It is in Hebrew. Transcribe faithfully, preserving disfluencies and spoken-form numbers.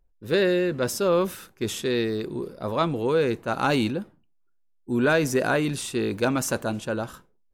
ובסוף, כשאברהם רואה את העיל, אולי זה עיל שגם השטן שלח.